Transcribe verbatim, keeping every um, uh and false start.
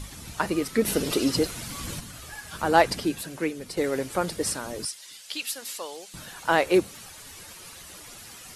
I think it's good for them to eat it. I like to keep some green material in front of the sows. Keeps them full. Uh, it